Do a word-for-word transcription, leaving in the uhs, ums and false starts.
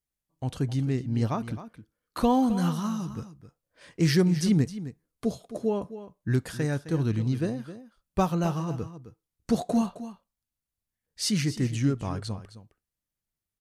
entre guillemets, miracle, qu'en arabe. Et je me dis, mais pourquoi le créateur de l'univers parle arabe? Pourquoi? Si j'étais Dieu, par exemple,